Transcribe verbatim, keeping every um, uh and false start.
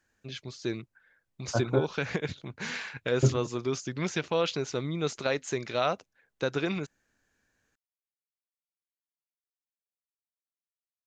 und ich muss den, muss den hochhelfen. Es war so lustig. Du musst dir vorstellen, es war minus dreizehn Grad. Da drin ist